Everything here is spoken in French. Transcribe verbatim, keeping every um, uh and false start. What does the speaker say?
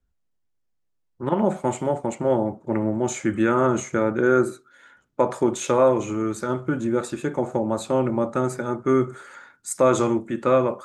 Non, non, franchement, franchement, pour le moment, je suis bien, je suis à l'aise, pas trop de charges, c'est un peu diversifié comme formation. Le matin, c'est un peu stage à l'hôpital.